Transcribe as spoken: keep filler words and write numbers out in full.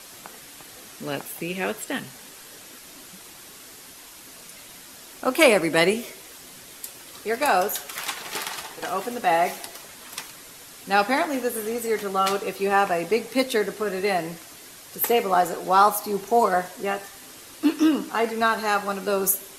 Let's see how it's done. Okay, everybody, here goes. I'm gonna open the bag. Now, apparently this is easier to load if you have a big pitcher to put it in to stabilize it whilst you pour, yet I do not have one of those